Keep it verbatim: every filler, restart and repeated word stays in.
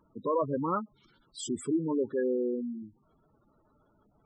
Todas las demás sufrimos lo que